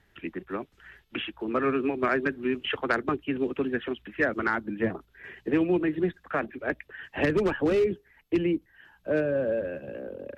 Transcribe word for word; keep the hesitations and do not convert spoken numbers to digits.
في ديبلوم باش يكون مالوريزمون ما باش ياخذ على البنك يلزم اوتوريزاسيون سبيسيال من عند الجامعه. هذه امور ما يلزمش تتقال. هذوما حوايج اللي آه